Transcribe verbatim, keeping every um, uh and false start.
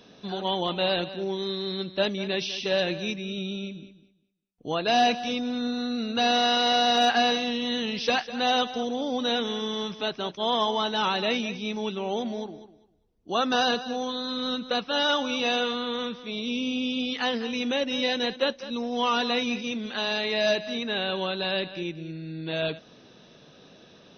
وما كنت من الشاهدين ولكننا أنشأنا قرونا فتطاول عليهم العمر وما كنت ثاويا في أهل مدين تتلو عليهم آياتنا ولكننا